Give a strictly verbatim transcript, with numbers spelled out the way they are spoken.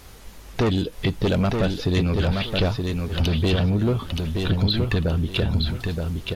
Telle était la mappa sélénographica de Beer et Mudler que consultait Barbicane.